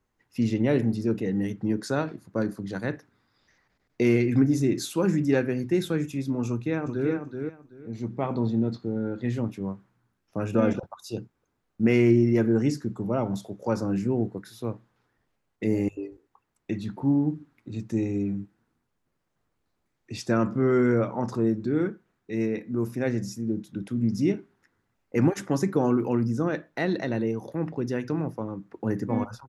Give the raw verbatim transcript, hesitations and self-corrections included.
fille géniale, et je me disais, ok, elle mérite mieux que ça, il faut pas, il faut que j'arrête. Et je me disais, soit je lui dis la vérité, soit j'utilise mon joker de, de, de je pars dans une autre euh, région, tu vois. Enfin, je dois, je dois partir. Mais il y avait le risque que, voilà, on se recroise un jour ou quoi que ce soit. Et, et du coup, j'étais, j'étais un peu entre les deux. Et, mais au final, j'ai décidé de, de tout lui dire. Et moi, je pensais qu'en lui en lui disant, elle, elle allait rompre directement. Enfin, on n'était pas en relation.